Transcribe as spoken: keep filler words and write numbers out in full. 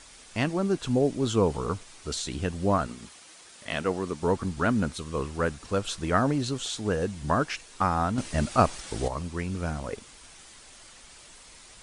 And when the tumult was over, the sea had won. And over the broken remnants of those red cliffs, the armies of Slid marched on and up the long green valley.